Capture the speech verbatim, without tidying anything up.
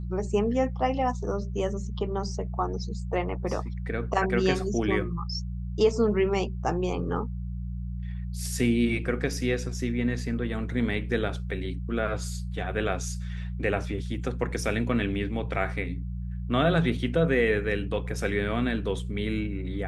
recién vi el tráiler hace dos días, así que no sé cuándo se estrene, pero sí, creo, también creo que es julio. Hicimos, y es un remake también, ¿no? Sí, creo que sí es así, viene siendo ya un remake de las películas, ya de las, de las viejitas, porque salen con el mismo traje. No de las viejitas de, del do que salió en el dos mil y